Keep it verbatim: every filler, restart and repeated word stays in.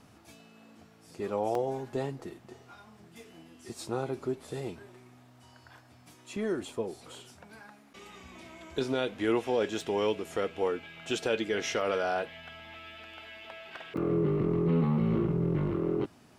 get all dented. It's not a good thing. Cheers, folks. Isn't that beautiful? I just oiled the fretboard. Just had to get a shot of that.